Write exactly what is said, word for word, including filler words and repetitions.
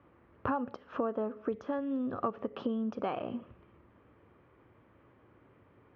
pumped for the return of the king today.